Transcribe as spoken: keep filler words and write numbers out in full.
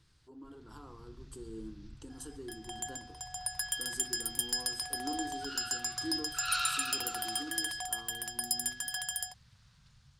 algo más relajado, algo que, que no se te dificulte tanto. Entonces, digamos, el lunes hice con cien kilos, cinco repeticiones a un